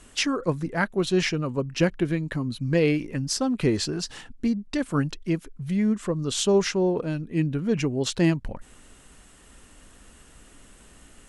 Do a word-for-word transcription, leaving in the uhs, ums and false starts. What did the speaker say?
The nature of the acquisition of objective incomes may, in some cases, be different if viewed from the social and individual standpoint.